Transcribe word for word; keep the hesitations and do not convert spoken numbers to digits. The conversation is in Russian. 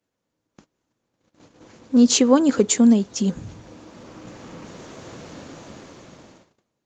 ничего не хочу найти